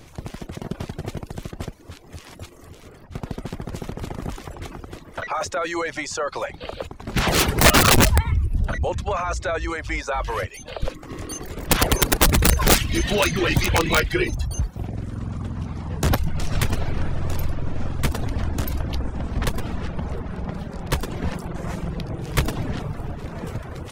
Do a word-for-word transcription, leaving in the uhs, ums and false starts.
Hostile U A V circling. Multiple hostile U A Vs operating. Deploy U A V on my grid.